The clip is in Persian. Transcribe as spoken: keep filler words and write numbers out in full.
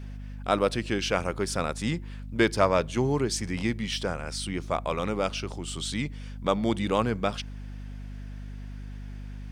البته که شهرک‌های صنعتی به توجه و رسیدگی بیشتر از سوی فعالان بخش خصوصی و مدیران بخش